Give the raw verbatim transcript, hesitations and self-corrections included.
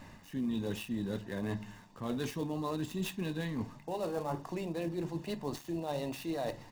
Sünniler, Şiiler yani kardeş olmamaları için hiçbir neden yok. All of them are clean, very beautiful people, Sunni and Shia.